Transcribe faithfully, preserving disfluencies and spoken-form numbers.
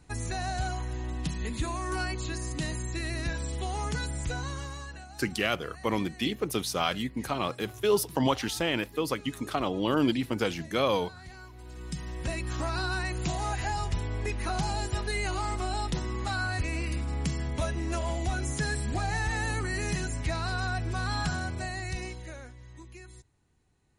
And your righteousness is for a son together. But on the defensive side, you can kind of, it feels, from what you're saying, it feels like you can kind of learn the defense as you go. They cry for help because of the arm of the mighty, but no one says, where is God, my maker, who gives